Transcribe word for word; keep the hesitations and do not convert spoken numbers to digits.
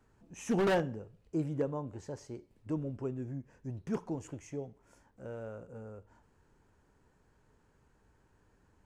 Sur l'Inde, évidemment que ça c'est, de mon point de vue, une pure construction euh, euh,